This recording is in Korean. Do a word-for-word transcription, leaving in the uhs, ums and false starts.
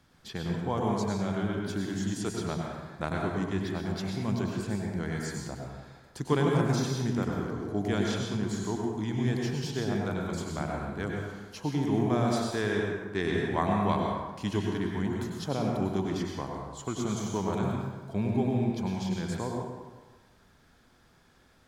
쟤는 호화로운 생활을 즐길 수 있었지만 나라가 위기에 처하면 자기 먼저 희생되어야 했습니다. 특권에는 반드시 책임이 따르고 고귀한 신분일수록 의무에 충실해야 한다는 것을 말하는데요. 초기 로마 시대 때의 왕과 귀족들이 보인 투철한 도덕의식과 솔선수범하는 공공정신에서